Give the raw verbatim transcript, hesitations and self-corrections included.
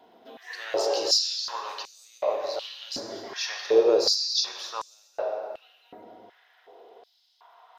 دستکش خوراکی های آویزان است. شاخه بسته چیپس را